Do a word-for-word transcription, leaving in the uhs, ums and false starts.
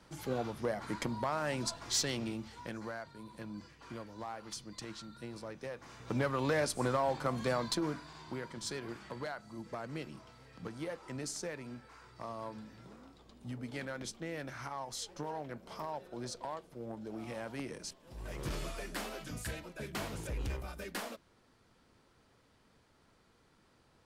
form of rap. It combines singing and rapping and, you know, the live instrumentation, things like that. But nevertheless, when it all comes down to it, we are considered a rap group by many. But yet, in this setting, um, you begin to understand how strong and powerful this art form that we have is. They do what they wanna do, say what they wanna say, live how they wanna.